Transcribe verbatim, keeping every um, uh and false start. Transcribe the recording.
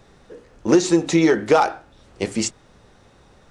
Listen to your gut. If you